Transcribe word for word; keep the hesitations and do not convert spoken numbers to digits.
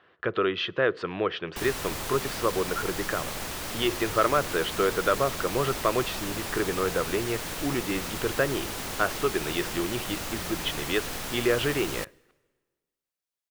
которые считаются мощным средством против свободных радикалов. Есть информация, что эта добавка может помочь снизить кровяное давление у людей с гипертонией, особенно если у них есть избыточный вес или ожирение.